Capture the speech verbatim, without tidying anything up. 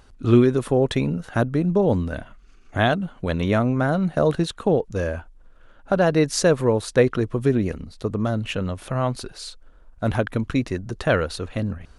Louis the Fourteenth had been born there, had, when a young man, held his court there, had added several stately pavilions to the mansion of Francis, and had completed the terrace of Henry.